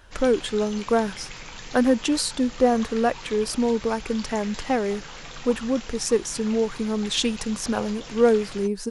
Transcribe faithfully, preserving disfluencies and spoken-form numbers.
approach along the grass, and had just stooped down to lecture a small black and tan terrier, which would persist in walking on the sheet and smelling at the rose leaves